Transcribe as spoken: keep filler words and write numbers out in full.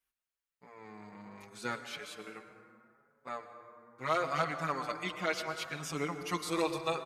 Hmm, güzel bir şey soruyorum. Tamam. Bravo abi, tamam o zaman. İlk karşıma çıkanı soruyorum. Bu çok zor olduğunda